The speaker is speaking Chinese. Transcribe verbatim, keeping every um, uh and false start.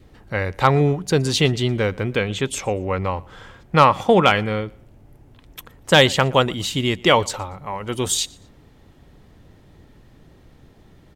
呃贪污、政治现金的等等一些丑闻哦。那后来呢，在相关的一系列调查哦，叫做